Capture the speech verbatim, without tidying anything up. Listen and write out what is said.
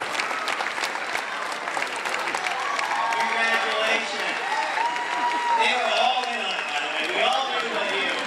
Congratulations. They were all in on it, by the way. We all knew that you